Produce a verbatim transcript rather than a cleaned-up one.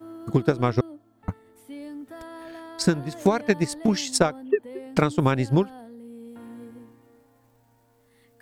dificultăți majore. Sunt foarte dispuși să accepte transumanismul